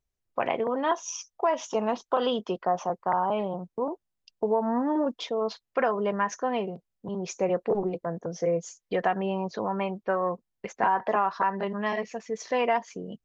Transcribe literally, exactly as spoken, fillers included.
por algunas cuestiones políticas acá en Perú, hubo muchos problemas con el Ministerio Público. Entonces, yo también en su momento estaba trabajando en una de esas esferas y